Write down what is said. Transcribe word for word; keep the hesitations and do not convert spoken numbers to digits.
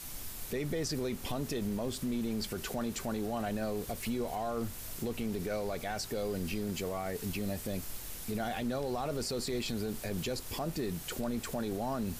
They basically punted most meetings for twenty twenty-one. I know a few are looking to go, like ASCO in June, July, June, I think. You know, I know a lot of associations have just punted twenty twenty-one